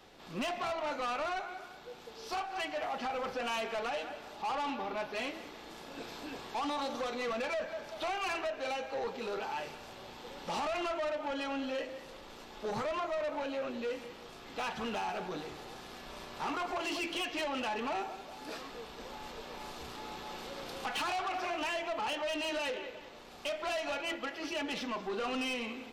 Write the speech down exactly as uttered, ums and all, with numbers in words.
नेपालमा गएर सबै गरी अठार वर्ष नागरिकलाई फर्म भर्न चाहिँ अनुरोध गर्ने भनेर स्वयं हाम्रो बेलायतको वकिलहरू आए। धरानमा गएर बोले उनले, पोखरामा गएर बोले उनले, काठमाडौँ आएर बोले। हाम्रो पोलिसी के थियो भन्दाखेरिमा अठार वर्ष नागरिक भाइ बहिनीलाई एप्लाई गर्ने ब्रिटिस एम्बेसीमा बुझाउने,